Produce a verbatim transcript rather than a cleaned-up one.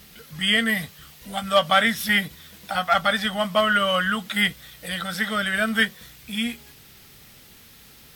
viene cuando aparece a, aparece Juan Pablo Luque en el Consejo Deliberante y